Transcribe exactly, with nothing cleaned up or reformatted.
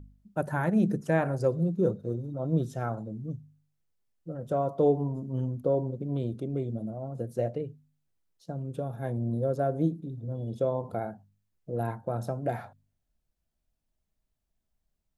Và Thái thì thực ra nó giống như kiểu cái món mì xào giống như là cho tôm, ừ, tôm với cái mì cái mì mà nó dẹt dẹt đi, xong cho hành cho gia vị, xong rồi cho cả lạc vào xong đảo.